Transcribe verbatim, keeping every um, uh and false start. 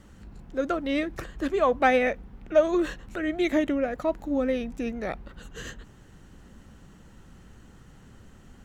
แล้วตอนนี้ถ้าพี่ออกไปอ่ะแล้วมันไม่มีใครดูแลครอบครัวเลยจริงๆอ่ะ